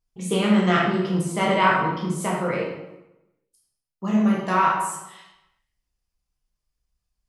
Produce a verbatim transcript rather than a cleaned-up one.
examine that and you can set it out and you can separate. What are my thoughts?